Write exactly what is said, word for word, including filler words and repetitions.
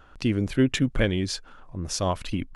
even threw two pennies on the soft heap.